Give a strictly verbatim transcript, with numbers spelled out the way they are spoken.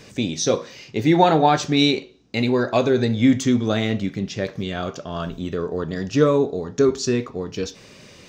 fee. So if you want to watch me anywhere other than YouTube land, you can check me out on either Ordinary Joe or Dopesick or just